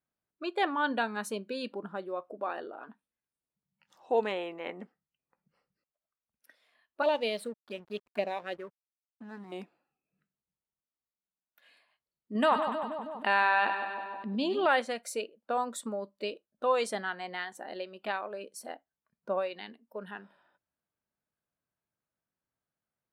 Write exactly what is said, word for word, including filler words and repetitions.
Miten Mandangasin piipunhajua kuvaillaan? Homeinen. Palavien sukkien kikkerä haju. No niin. No, no, no, no. Ää, millaiseksi Tonks muutti toisena nenänsä, eli mikä oli se toinen, kun hän...